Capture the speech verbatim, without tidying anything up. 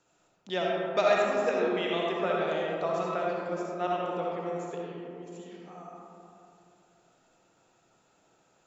Yeah, but I suppose that will be multiplied by a thousand times because none of the documents that you receive are